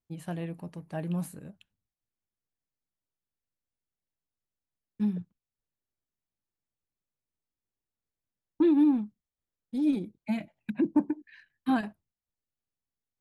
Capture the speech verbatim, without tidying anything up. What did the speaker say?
にされることってあります？うん。うんうん。いい。え、はい。